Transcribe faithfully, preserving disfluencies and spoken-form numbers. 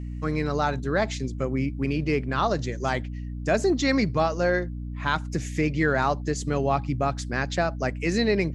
going in a lot of directions, but we we need to acknowledge it. Like, doesn't Jimmy Butler have to figure out this Milwaukee Bucks matchup? Like, isn't it